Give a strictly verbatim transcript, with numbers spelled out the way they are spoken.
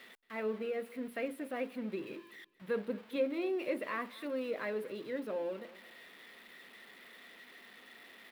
I will be as concise as I can be. The beginning is actually, I was eight years old.